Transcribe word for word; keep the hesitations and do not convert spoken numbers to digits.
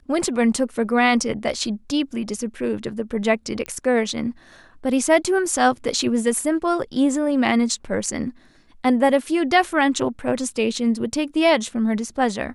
Winterbourne took for granted that she deeply disapproved of the projected excursion, but he said to himself that she was a simple, easily managed person, and that a few deferential protestations would take the edge from her displeasure.